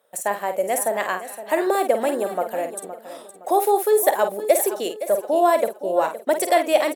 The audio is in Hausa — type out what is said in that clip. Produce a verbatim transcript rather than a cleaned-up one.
fasaha da na sana'a har ma da manyan makarantu. Kofofinsu a buɗe suke ga kowa da kowa matuƙar dai an